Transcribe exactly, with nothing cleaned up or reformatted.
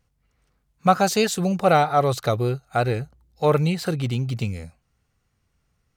माखासे सुबुंफोरा आरज गाबो आरो अरनि सोरगिदिं गिदिङो।